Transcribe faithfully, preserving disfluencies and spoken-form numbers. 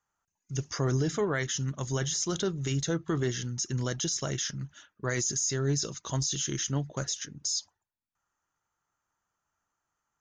The proliferation of legislative veto provisions in legislation raised a series of constitutional questions.